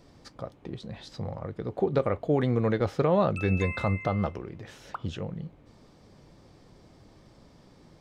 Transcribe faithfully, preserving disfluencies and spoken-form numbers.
かっていうね、質問あるけど、だからコーリングのレガスラは全然簡単な部類です。非常に。